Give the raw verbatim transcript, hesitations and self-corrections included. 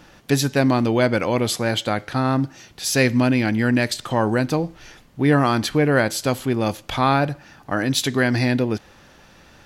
Visit them on the web at autoslash dot com to save money on your next car rental. We are on Twitter at Stuff We Love Pod. Our Instagram handle is